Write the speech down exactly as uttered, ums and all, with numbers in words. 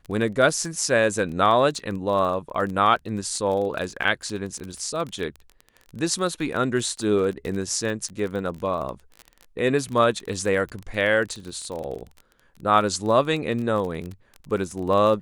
When Augustine says that knowledge and love are not in the soul as accidents in the subject, this must be understood in the sense given above, inasmuch as they are compared to the soul, not as loving and knowing, but as loved